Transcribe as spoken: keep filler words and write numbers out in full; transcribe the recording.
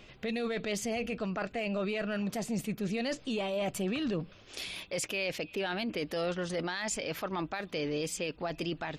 P N V P S E, que comparte en gobierno en muchas instituciones, y a E H Bildu. Es que efectivamente todos los demás eh, forman parte de ese cuatripartito